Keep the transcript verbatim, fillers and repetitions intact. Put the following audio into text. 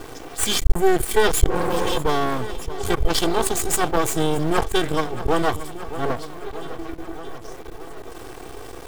Si je pouvais faire ce mouvement bah, très prochainement, ça serait sympa. C'est Murtel Bronard. Voilà.